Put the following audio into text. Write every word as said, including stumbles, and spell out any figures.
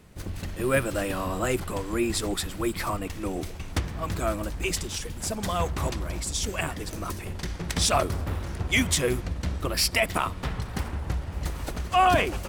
Whoever they are, they've got resources we can't ignore. I'm going on a business trip with some of my old comrades to sort out this muppet. So, you two gotta step up. Oi!